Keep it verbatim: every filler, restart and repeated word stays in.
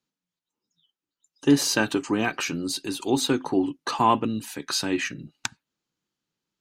This set of reactions is also called carbon fixation.